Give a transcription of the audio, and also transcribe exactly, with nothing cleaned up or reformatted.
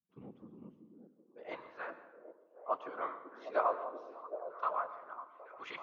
Ve en nihayetinde atıyorum silah almalısın, tabancayla. Bu şekilde.